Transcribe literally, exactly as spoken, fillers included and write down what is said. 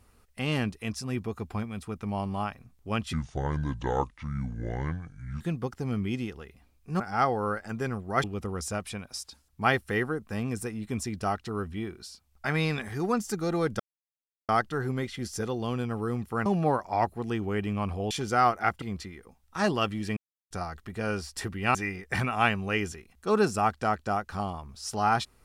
and instantly book appointments with them online. Once you find the doctor you want, you can book them immediately. No hour and then rush with a receptionist. My favorite thing is that you can see doctor reviews. I mean, who wants to go to a do- doctor who makes you sit alone in a room for an no more awkwardly waiting on hold is out after talking to you? I love using ZocDoc because, to be honest, and I am lazy. Go to ZocDoc.com slash